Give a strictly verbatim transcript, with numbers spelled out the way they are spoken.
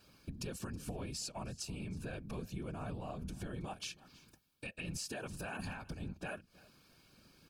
different voice on a team that both you and I loved very much. Instead of that happening, that